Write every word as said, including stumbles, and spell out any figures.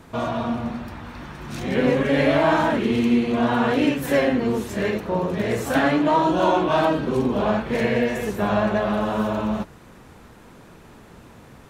Eureari maitzen dutzeko bezain ondo galduak ez gara.